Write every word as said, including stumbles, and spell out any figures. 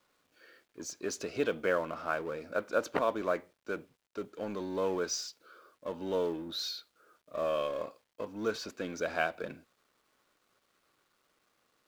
is is to hit a bear on the highway. That, that's probably like the, the on the lowest of lows uh, of lists of things that happen.